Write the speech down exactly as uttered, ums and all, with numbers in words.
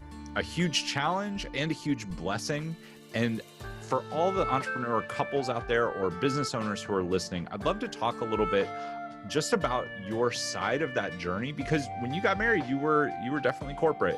a huge challenge and a huge blessing. And for all the entrepreneur couples out there or business owners who are listening, I'd love to talk a little bit just about your side of that journey, because when you got married, you were you were definitely corporate.